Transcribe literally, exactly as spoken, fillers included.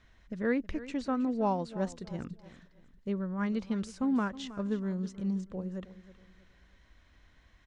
The very pictures on the walls rested him. They reminded him so much of the rooms in his boyhood.